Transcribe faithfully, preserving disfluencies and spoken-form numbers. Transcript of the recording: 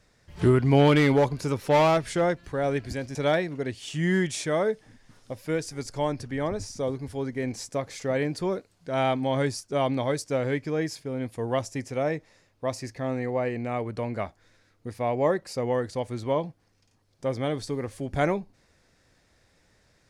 Good morning and welcome to the Fire Up Show, proudly presented today. We've got a huge show, a first of its kind to be honest, so looking forward to getting stuck straight into it. Uh, my host, I'm um, the host, uh, Hercules, filling in for Rusty today. Rusty's currently away in uh, Wodonga with uh, Warwick, so Warwick's off as well. Doesn't matter, we've still got a full panel.